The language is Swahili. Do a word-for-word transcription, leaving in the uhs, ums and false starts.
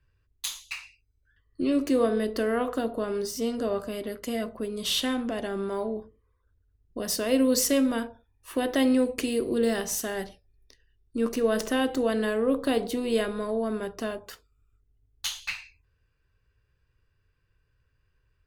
Nyuki wametoroka kwa mzinga wakaelekea kwenye shamba la maua. Waswahili husema fuata nyuki ule asali. Nyuki watatu wanaruka juu ya maua matatu.